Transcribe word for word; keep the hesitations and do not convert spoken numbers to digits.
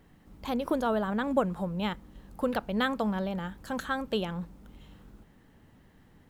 แทนที่คุณจะเอาเวลานั่งบ่นผมเนี่ยคุณกลับไปนั่งตรงนั้นเลยนะข้างๆเตียง